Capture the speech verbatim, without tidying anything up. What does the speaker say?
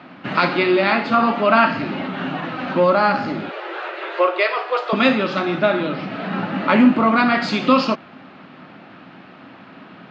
A quien le ha echado coraje, coraje, porque hemos puesto medios sanitarios. Hay un programa exitoso.